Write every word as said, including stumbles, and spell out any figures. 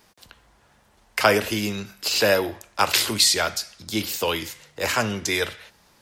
Caer Hun, Llew, Arllwysiad, Ieithoedd, Ehangdir,